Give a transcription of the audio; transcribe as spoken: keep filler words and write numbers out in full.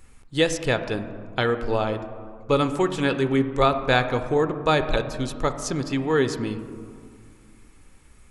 "Yes, Captain," I replied, "but unfortunately we brought back a horde of bipeds whose proximity worries me."